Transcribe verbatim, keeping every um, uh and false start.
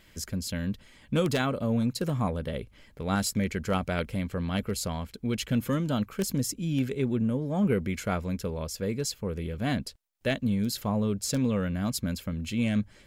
is concerned, no doubt owing to the holiday. The last major dropout came from Microsoft, which confirmed on Christmas Eve it would no longer be traveling to Las Vegas for the event. That news followed similar announcements from G M,